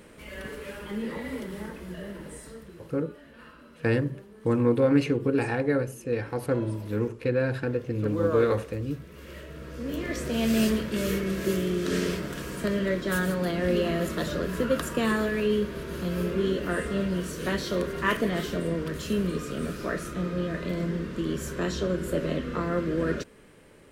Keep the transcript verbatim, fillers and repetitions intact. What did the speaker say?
طرق، فاهم. هو الموضوع مشي وكل حاجة، بس حصل ظروف كده خلت إن الموضوع يقف تاني. We are standing in the Senator John Alario Special Exhibits Gallery, and we are in the special, at the National World War Two Museum, of course, and we are in the special exhibit, Our War